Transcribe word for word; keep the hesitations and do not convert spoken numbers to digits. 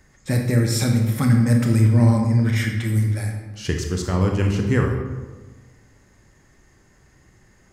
that there is something fundamentally wrong in what you're doing then. Shakespeare scholar Jim Shapiro.